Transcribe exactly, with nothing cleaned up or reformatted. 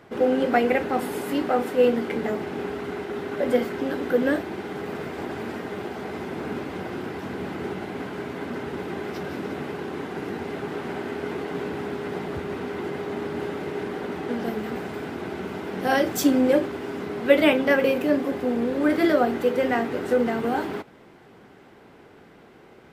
പൊങ്ങി ഭയങ്കര puffy puffy ആയി നിൽക്കുന്നുണ്ടാവും. അപ്പോൾ ജസ്റ്റ് നമുക്കൊന്ന് ചിഹ്നം ഇവിടെ രണ്ടവിടേക്ക് നമുക്ക് കൂടുതൽ വൈദ്യുതി ഉണ്ടാവുക.